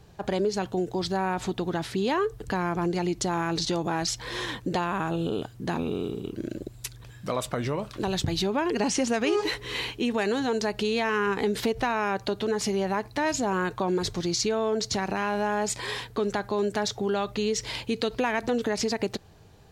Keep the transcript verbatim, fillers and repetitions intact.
premis del concurs de fotografia que van realitzar els joves del... del De l'Espai Jove? De l'Espai Jove, gràcies, David. I bueno, doncs aquí eh, hem fet eh, tota una sèrie d'actes eh, com exposicions, xerrades, contacontes, col·loquis i tot plegat doncs, gràcies a aquest